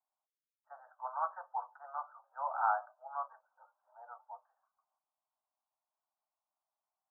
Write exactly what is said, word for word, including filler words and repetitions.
Se desconoce por qué no subió a alguno de los primeros botes.